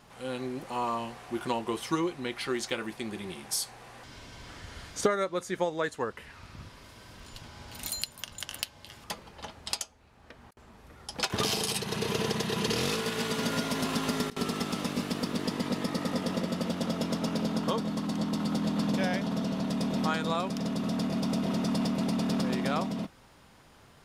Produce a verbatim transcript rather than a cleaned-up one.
and uh, we can all go through it and make sure he's got everything that he needs. Start it up, let's see if all the lights work. Oh. Okay. High and low. There you go.